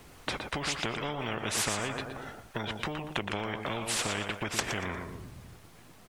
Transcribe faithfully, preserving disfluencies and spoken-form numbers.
to push the owner aside and pulled the boy outside with him.